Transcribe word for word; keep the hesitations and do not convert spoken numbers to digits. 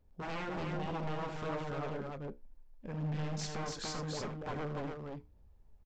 While the Monomera fell out of it, and the man spoke somewhat bitterly,